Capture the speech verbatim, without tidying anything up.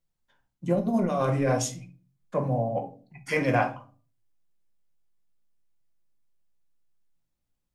Yo no lo haría así, como general.